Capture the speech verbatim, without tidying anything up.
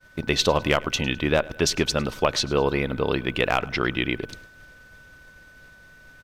they still have the opportunity to do that, but this gives them the flexibility and ability to get out of jury duty if